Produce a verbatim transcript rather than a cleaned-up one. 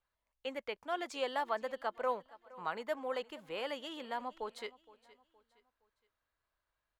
இந்த டெக்னாலஜி எல்லாம் வந்ததுக்கு அப்புறம் மனித மூளைக்கு வேலையே இல்லாம போச்சு.